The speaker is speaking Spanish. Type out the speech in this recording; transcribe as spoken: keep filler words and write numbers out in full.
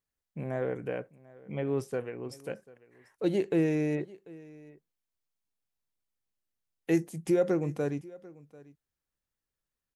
La verdad. Me gusta, me gusta. Oye, eh, eh, te te iba a preguntar, ¿y